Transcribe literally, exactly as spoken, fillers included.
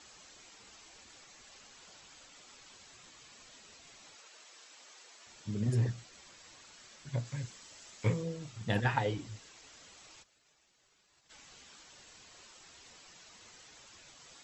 بنزهق. يعني ده حقيقي.